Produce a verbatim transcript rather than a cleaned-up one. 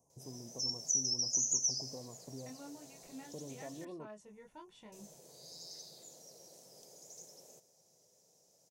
Es un entorno más frío, una cultura, son culturas más frías. And when will you commence the exercise of your function?